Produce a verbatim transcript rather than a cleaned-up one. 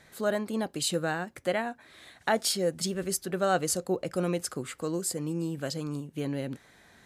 Florentína Pišová, která, ač dříve vystudovala vysokou ekonomickou školu, se nyní vaření věnuje.